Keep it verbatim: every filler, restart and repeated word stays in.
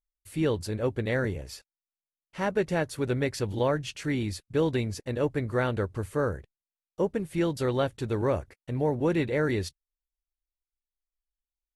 fields and open areas. Habitats with a mix of large trees, buildings, and open ground are preferred. Open fields are left to the rook, and more wooded areas